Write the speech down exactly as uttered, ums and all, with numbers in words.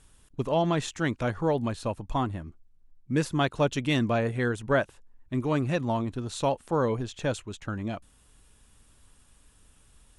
With all my strength I hurled myself upon him, missed my clutch again by a hair's breadth, and going headlong into the salt furrow his chest was turning up.